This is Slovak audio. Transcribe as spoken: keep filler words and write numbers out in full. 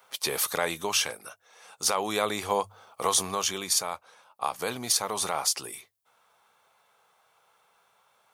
Vte v kraji Gošen. Zaujali ho, rozmnožili sa a veľmi sa rozrástli.